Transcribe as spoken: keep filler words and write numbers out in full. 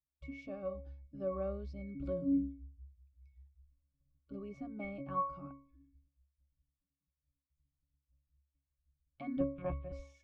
to show the rose in bloom. Louisa May Alcott. End of preface.